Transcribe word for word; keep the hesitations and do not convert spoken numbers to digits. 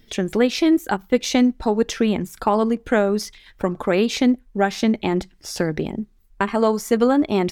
translations of fiction, poetry, and scholarly prose from Croatian, Russian, and Serbian. Uh, hello, Sibylan, and